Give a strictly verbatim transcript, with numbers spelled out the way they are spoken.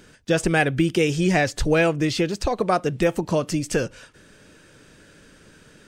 Justin Madubuike, he has twelve this year. Just talk about the difficulties to